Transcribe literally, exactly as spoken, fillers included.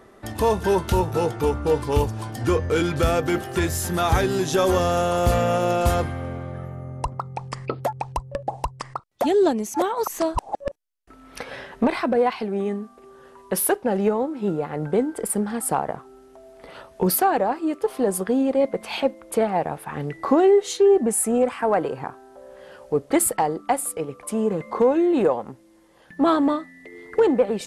هو هو هو هو هو هو دق الباب بتسمع الجواب. يلا نسمع قصة. مرحبا يا حلوين، قصتنا اليوم هي عن بنت اسمها سارة. وسارة هي طفلة صغيرة بتحب تعرف عن كل شي بصير حواليها، وبتسأل أسئلة كتيرة كل يوم. ماما وين بعيش